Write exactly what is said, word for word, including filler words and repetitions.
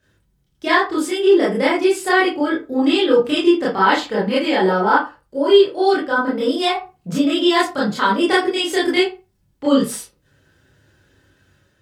क्या तुसें गी लगदा ऐ जे साढ़े कोल उ'नें लोकें दी तपाश करने दे अलावा कोई होर कम्म नेईं ऐ जि'नें गी अस पन्छानी तक नेईं सकदे? पुलस